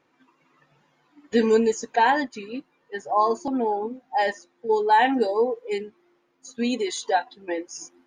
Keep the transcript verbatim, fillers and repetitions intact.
The municipality is also known as Pålänge in Swedish documents.